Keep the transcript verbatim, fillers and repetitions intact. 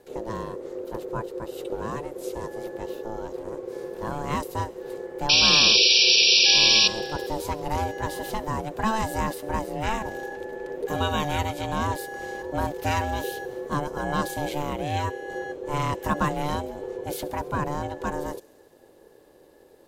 que não transporte particular, etcétera, de pessoas, né? Então essa tem uma é, importância grande para a sociedade. E para o Exército Brasileiro é uma maneira de nós mantermos a, a nossa engenharia é, trabalhando e se preparando para as atividades.